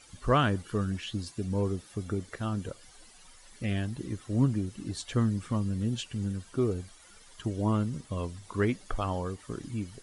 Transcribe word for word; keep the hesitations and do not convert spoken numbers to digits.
Pride furnishes the motive for good conduct, and, if wounded, is turned from an instrument of good to one of great power for evil.